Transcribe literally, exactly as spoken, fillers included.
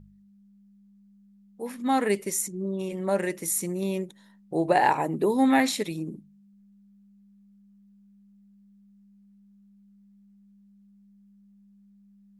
ومرت السنين مرت السنين وبقى عندهم عشرين.